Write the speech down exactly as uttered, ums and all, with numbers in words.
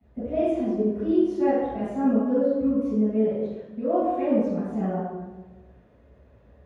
The place has been clean swept by some of those brutes in the village. Your friends, Marcella."